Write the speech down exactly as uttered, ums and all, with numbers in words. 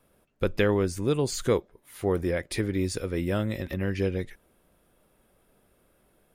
But there was little scope for the activities of a young and energetic